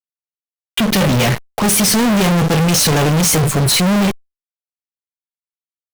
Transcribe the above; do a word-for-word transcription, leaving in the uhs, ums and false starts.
Tuttavia, questi soldi hanno permesso la rimessa in funzione